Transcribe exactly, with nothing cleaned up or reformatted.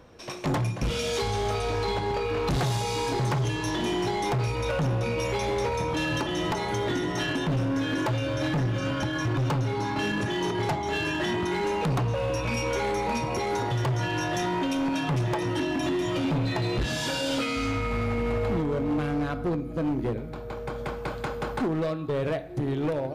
Punten nggih kula nderek bela